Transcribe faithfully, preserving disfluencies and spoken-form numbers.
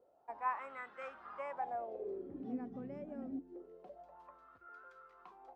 Acá en la T I T para un colegio.